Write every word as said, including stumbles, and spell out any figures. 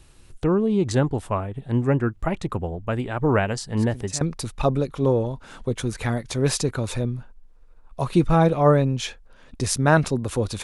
thoroughly exemplified and rendered practicable by the apparatus and methods. Contempt of public law, which was characteristic of him, occupied Orange, dismantled the fortifications,